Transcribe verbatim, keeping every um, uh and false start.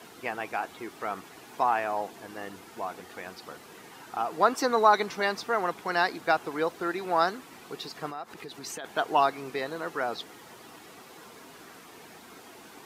Again, I got to from File and then Log and Transfer. Uh, once in the Log and Transfer, I want to point out you've got the Real thirty-one, which has come up because we set that logging bin in our browser.